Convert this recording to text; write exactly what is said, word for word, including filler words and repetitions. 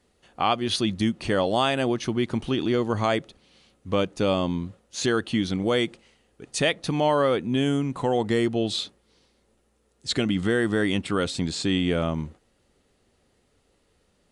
Obviously, Duke, Carolina, which will be completely overhyped, but um, Syracuse and Wake. But Tech tomorrow at noon, Coral Gables. It's going to be very, very interesting to see um,